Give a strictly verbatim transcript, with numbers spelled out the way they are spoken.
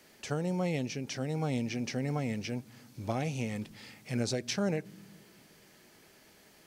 turning my engine, turning my engine, turning my engine by hand, and as I turn it,